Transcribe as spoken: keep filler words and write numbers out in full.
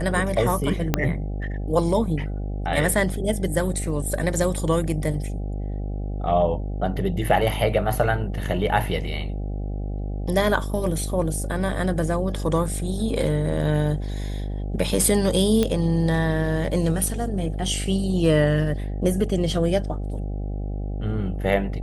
انا بعمل حركه بتحسي؟ حلوه يعني، والله. يعني ايوه. مثلا في ناس بتزود في رز، انا بزود خضار جدا فيه. اه، فانت بتضيف عليه حاجة مثلا تخليه افيد يعني. لا لا خالص خالص، انا انا بزود خضار فيه، آه، بحيث انه ايه، ان آه، ان مثلا ما يبقاش فيه آه، نسبه النشويات اكتر. امم فهمت.